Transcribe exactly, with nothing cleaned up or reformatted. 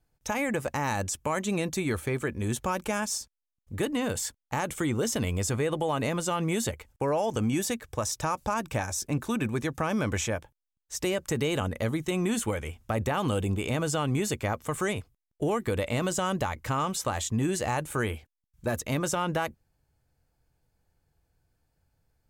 Tired of ads barging into your favorite news podcasts? Good news. Ad-free listening is available on Amazon Music for all the music plus top podcasts included with your Prime membership. Stay up to date on everything newsworthy by downloading the Amazon Music app for free or go to amazon.com slash news ad free. That's Amazon.